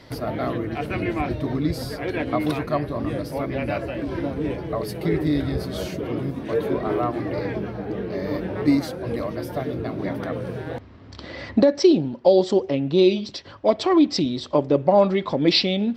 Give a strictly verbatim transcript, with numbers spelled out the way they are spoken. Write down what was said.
are now ready. The Togolese have also come to an understanding that our security agencies should patrol around them uh, based on the understanding that we have come. The team also engaged authorities of the Boundary Commission